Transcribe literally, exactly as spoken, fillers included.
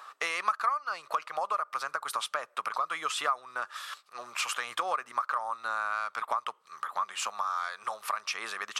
E Macron in qualche modo rappresenta questo aspetto, per quanto io sia un, un sostenitore di Macron, per quanto, per quanto insomma non francese, vedi,